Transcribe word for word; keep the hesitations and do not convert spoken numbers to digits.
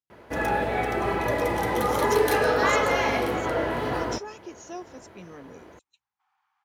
The track itself has been removed.